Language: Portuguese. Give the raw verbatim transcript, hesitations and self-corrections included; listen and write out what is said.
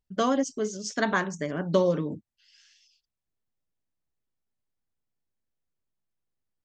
Adoro as coisas, os trabalhos dela, adoro.